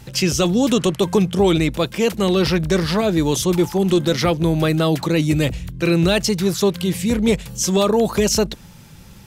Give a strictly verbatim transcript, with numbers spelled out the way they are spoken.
Ці заводи, тобто контрольний пакет, належать державі в особі Фонду державного майна України. тринадцять відсотків фірмі «Сварог Есет».